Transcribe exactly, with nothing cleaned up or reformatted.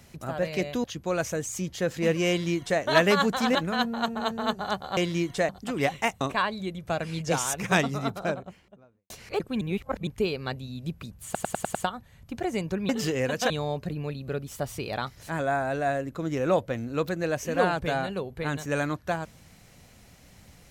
Ma fare... perché tu cipolla, salsiccia, friarielli, cioè la rebutina non... Egli, cioè Giulia è eh, scaglie di parmigiano. Scaglie di parmigiano. E quindi in tema di, di pizza ti presento il mio, Leggera, cioè... mio primo libro di stasera. Ah, la, la, come dire, l'open, l'open della serata, l'open, l'open. Anzi della nottata.